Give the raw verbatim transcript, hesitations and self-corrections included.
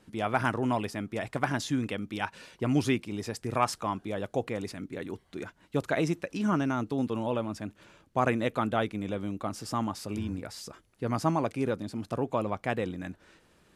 ja vähän runollisempia, ehkä vähän synkempiä ja musiikillisesti raskaampia ja kokeellisempia juttuja, jotka ei sitten ihan enää tuntunut olevan sen parin ekan Daikini-levyn kanssa samassa linjassa. Ja mä samalla kirjoitin semmoista rukoileva kädellinen